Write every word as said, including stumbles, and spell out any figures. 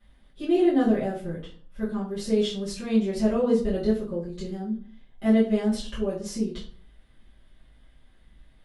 He made another effort, for conversation with strangers had always been a difficulty to him, and advanced toward the seat.